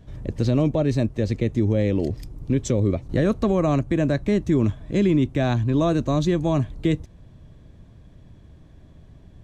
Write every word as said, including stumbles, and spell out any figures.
että se noin pari senttiä se ketju heiluu. Nyt se on hyvä. Ja jotta voidaan pidentää ketjun elinikää, niin laitetaan siihen vaan ketju.